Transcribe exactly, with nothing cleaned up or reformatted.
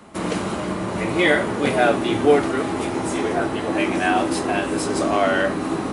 And here we have the wardroom. You can see we have people hanging out, and this is our